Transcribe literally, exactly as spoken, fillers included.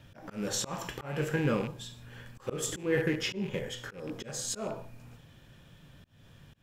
on the soft part of her nose, close to where her chin hairs curled just so.